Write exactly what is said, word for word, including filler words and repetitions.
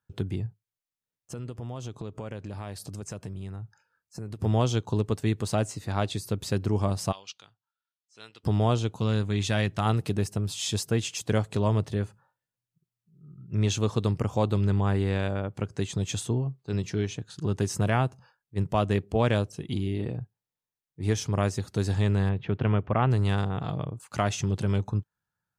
тобі. Це не допоможе, коли поряд лягає сто двадцята міна. Це не допоможе, коли по твоїй посадці фігачить сто п'ятдесят друга саушка. Це не допоможе, коли виїжджає танки десь там з шести чи чотирьох кілометрів. Між виходом і приходом немає практично часу. Ти не чуєш, як летить снаряд. Він падає поряд і в гіршому разі хтось гине чи отримає поранення, а в кращому отримає контузію.